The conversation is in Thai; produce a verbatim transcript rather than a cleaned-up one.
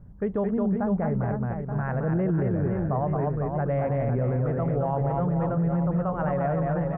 เฮ้ยโจ๊กนี่มึงตั้งใจมามามาแล้วก็เล่นเลยซ้อมเลยแสดงอย่างเดียวเลยไม่ต้องวอร์มไม่ต้องไม่ต้องไม่ต้องไม่ต้องอะไรแล้ว